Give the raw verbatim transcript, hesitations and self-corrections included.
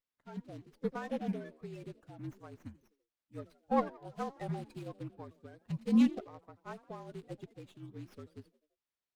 Content is provided under a Creative Commons license. Your support will help M I T OpenCourseWare continue to offer high-quality educational resources